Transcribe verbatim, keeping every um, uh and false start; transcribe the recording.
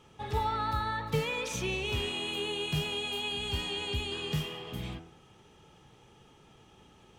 我的心。